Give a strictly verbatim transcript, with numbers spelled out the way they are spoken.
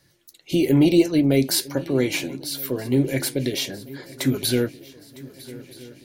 He immediately makes preparations for a new expedition to observe